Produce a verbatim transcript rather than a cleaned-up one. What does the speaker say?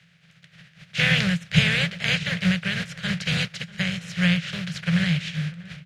During this period, Asian immigrants continued to face racial discrimination.